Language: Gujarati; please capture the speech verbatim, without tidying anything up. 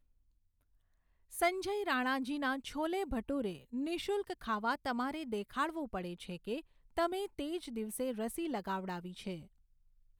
સંજય રાણાજીના છોલે ભટુરે નિઃશુલ્ક ખાવા તમારે દેખાડવું પડે છે કે તમે તે જ દિવસે રસી લગાવડાવી છે.